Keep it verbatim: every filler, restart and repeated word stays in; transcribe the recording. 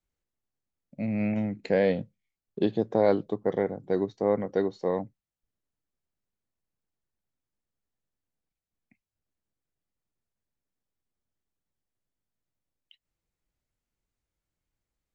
Mm, ok. ¿Y qué tal tu carrera? ¿Te gustó o no te gustó?